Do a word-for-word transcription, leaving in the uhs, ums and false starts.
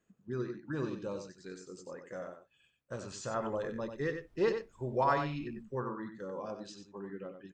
really, really does exist as like a, as a satellite, and like it, it Hawaii and Puerto Rico, obviously Puerto Rico not being